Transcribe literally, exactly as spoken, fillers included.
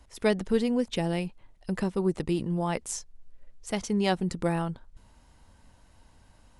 Spread the pudding with jelly and cover with the beaten whites. Set in the oven to brown.